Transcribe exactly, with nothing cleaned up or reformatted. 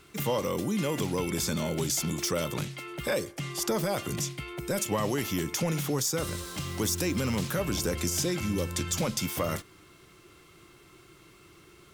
Auto, we know the road isn't always smooth traveling. Hey, stuff happens. That's why we're here twenty-four seven with state minimum coverage that could save you up to twenty-five